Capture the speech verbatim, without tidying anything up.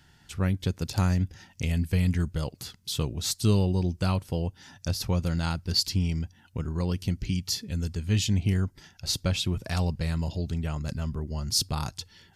ranked at the time, and Vanderbilt. So it was still a little doubtful as to whether or not this team would really compete in the division here, especially with Alabama holding down that number one spot.